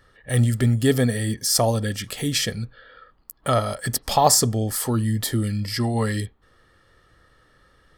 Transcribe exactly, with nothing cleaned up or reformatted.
and you've been given a solid education, uh, it's possible for you to enjoy